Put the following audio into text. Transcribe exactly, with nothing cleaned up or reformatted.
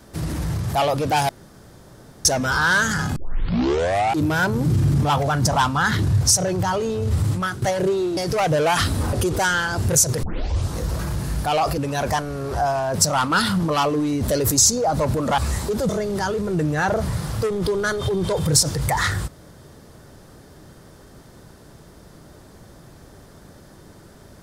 Kalau kita jamaah, imam melakukan ceramah, seringkali materinya itu adalah kita bersedekah. Kalau didengarkan e, ceramah melalui televisi ataupun radio, itu seringkali mendengar tuntunan untuk bersedekah.